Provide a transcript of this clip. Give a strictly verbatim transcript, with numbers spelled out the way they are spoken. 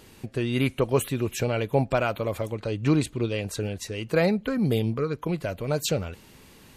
di diritto costituzionale comparato alla facoltà di giurisprudenza dell'Università di Trento e membro del Comitato Nazionale